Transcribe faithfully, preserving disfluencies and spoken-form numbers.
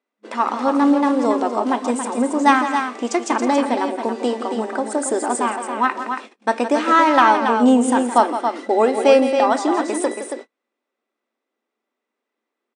thọ hơn năm mươi năm rồi và có mặt trên sáu mươi quốc gia thì chắc chắn đây phải là một công ty có nguồn gốc xuất xứ rõ ràng, đúng không ạ? Và cái thứ hai là một nghìn sản phẩm của Oriflame, đó chính là cái sự